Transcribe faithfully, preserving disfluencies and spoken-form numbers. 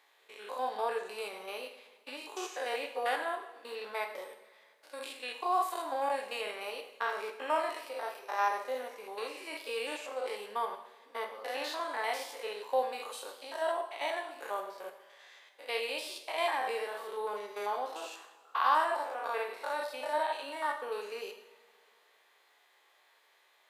κυκλικό μόριο ντι εν έι ήκους περίπου ένα μιλιμέτρο. Το κυκλικό αυτό μόριο ντι εν έι αναδιπλώνεται και καχυτάρεται με τη βοήθεια κυρίως πρωτεϊνών, με αποτέλεσμα να έχει τελικό μήκος στο κύτταρο ένα μικρόμετρο. Περιέχει ένα αντίγραφο του γονιδιώματος, άρα τα προκαταρκτικά κύτταρα είναι απλοειδή.